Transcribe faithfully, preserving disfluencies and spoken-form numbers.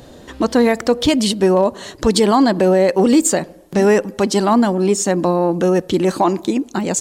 Bo to jak to kiedyś było, podzielone były ulice. Były podzielone ulice, bo były pilichonki, a ja